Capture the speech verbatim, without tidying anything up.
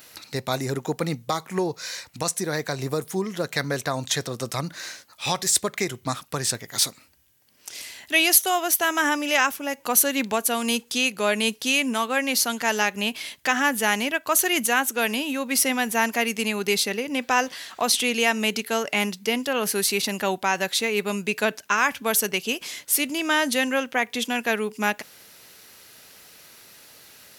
नेपालीहरूको पनि बाक्लो बस्ती रहेका लिभरपुल र क्याम्बेल टाउन क्षेत्र त झन् हटस्पटकै रूपमा परिसकेका छन्। र यस्तो अवस्थामा हामीले आफूलाई कसरी बचाउने, के गर्ने, के नगर्ने शङ्का लाग्ने, कहाँ जाने र कसरी जाँच गर्ने यो विषयमा जानकारी दिने उद्देश्यले Nepal Australia medical end dental एसोसिएसनका उपाध्यक्ष एवं विगत आठ वर्षदेखि सिडनीमा जनरल प्र्याक्टिसनरका रूपमा